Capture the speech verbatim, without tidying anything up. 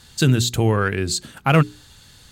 in this tour is I don't